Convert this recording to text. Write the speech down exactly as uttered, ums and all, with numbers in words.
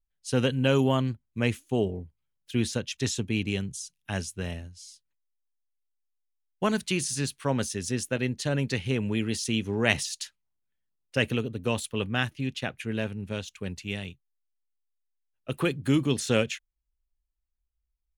so that no one may fall through such disobedience as theirs. One of Jesus' promises is that in turning to him we receive rest. Take a look at the Gospel of Matthew, chapter eleven, verse twenty-eight. A quick Google search